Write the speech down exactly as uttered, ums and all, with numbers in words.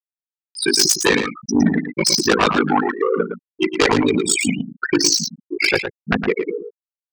Ce système diminue considérablement les vols et permet un suivi précis de chaque matériel.